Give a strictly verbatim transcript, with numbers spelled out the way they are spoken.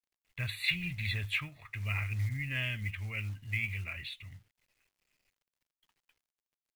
Das Ziel dieser Zucht waren Hühner mit hoher Legeleistung.